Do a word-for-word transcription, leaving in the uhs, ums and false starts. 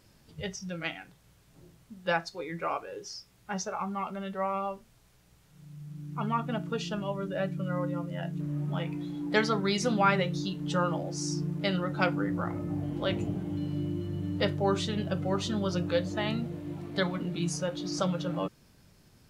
It's a demand. That's what your job is. I said, I'm not going to draw... I'm not going to push them over the edge when they're already on the edge. Like, there's a reason why they keep journals in the recovery room. Like, if abortion, abortion was a good thing, there wouldn't be such so much emotion.